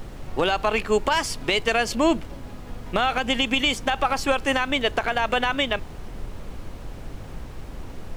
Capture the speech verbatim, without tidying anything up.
Wala pa rin kupas. Veterans move. Mga kadilibilis, napakaswerte namin at nakalaban namin.